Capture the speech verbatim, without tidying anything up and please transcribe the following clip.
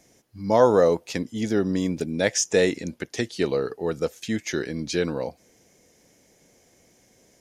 Morrow can either mean the next day in particular or the future in general.